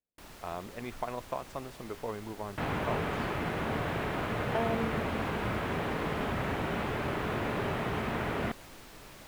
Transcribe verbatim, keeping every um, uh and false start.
Um, any final thoughts on this one before we move on to the colors? Um,